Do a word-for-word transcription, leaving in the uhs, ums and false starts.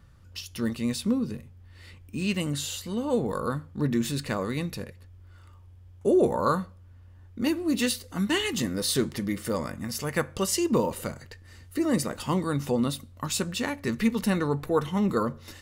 Just drinking a smoothie. Eating slower reduces calorie intake. Or maybe we just imagine the soup to be filling, and it's like a placebo effect. Feelings like hunger and fullness are subjective. People tend to report hunger